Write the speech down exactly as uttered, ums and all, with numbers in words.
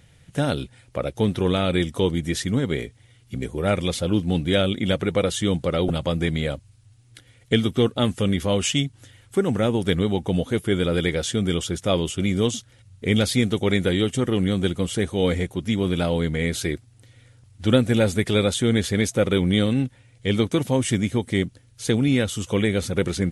tal para controlar el COVID diecinueve y mejorar la salud mundial y la preparación para una pandemia. El doctor Anthony Fauci fue nombrado de nuevo como jefe de la delegación de los Estados Unidos en la ciento cuarenta y ocho reunión del Consejo Ejecutivo de la O M S. Durante las declaraciones en esta reunión, el doctor Fauci dijo que se unía a sus colegas representantes